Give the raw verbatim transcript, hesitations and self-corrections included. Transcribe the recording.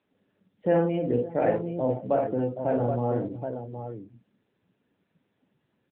Tell me the price of butter calamari.